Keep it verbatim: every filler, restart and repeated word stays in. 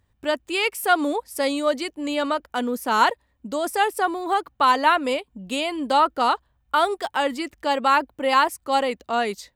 प्रत्येक समूह संयोजित नियमक अनुसार दोसर समूहक पालामे गेन दऽ कऽ अङ्क अर्जित करबाक प्रयास करैत अछि।